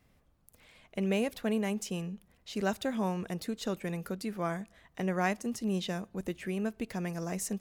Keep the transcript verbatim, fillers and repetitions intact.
In May of twenty nineteen, she left her home and two children in Côte d'Ivoire and arrived in Tunisia with a dream of becoming a licensed